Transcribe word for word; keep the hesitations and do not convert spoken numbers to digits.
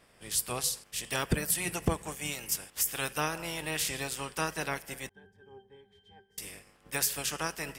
Hristos și de a prețui după cuvință strădaniile și rezultatele activităților de excepție desfășurate în